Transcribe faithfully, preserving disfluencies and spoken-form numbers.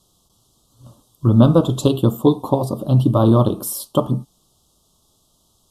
Remember to take your full course of antibiotics, stopping